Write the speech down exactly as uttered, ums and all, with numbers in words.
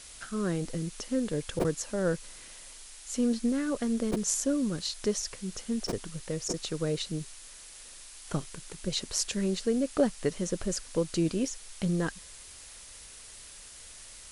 kind and tender towards her, seemed now and then so much discontented with their situation, thought that the bishop strangely neglected his episcopal duties, and not